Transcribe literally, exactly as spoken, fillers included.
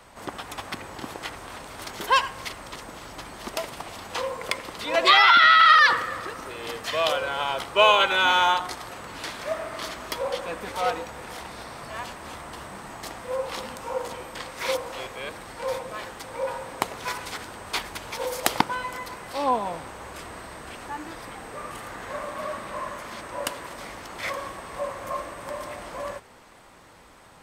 Tira, tira! Ah! Sì, buona, buona! Sette pari. Oh!